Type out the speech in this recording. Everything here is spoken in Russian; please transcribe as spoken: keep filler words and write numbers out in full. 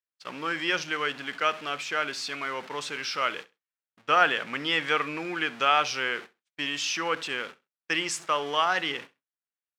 Со мной вежливо и деликатно общались, все мои вопросы решали. Далее, мне вернули даже в пересчете триста лари